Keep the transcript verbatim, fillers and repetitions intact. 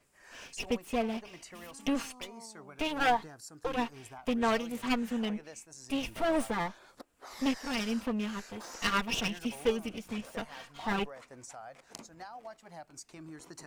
spezielle Duftdinger oder den Leute, das haben so einen Diffuser. Eine Freundin von mir hat das. Ah, wahrscheinlich die Susi ist nicht so heute.